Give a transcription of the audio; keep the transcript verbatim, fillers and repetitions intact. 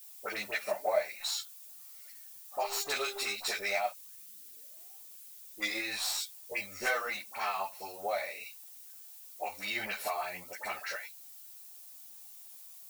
but in different ways. Hostility to the other is a very powerful way of unifying the country.